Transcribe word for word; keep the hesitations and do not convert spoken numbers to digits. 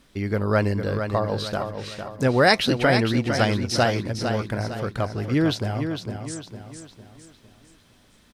you're going to run into Carl's stuff. stuff. Now, we're actually now, trying we're actually to redesign the site. I've been working on it for a couple of years now. Years now.